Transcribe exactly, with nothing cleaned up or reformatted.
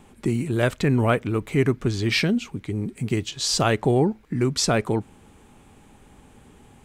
the left and right locator positions. We can engage the cycle, loop cycle.